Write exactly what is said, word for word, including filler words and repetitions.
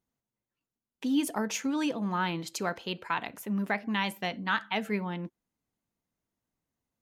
These are truly aligned to our paid products, and we recognize that not everyone